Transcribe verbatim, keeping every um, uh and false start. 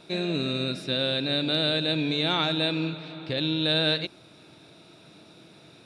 الإنسان ما لم يعلم كلا